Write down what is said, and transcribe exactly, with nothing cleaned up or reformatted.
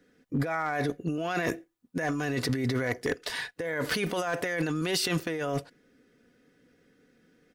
God wanted that money to be directed. There are people out there in the mission field